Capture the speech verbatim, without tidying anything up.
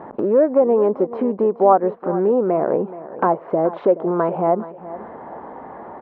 "You're getting into too deep waters for me, Mary," I said, shaking my head.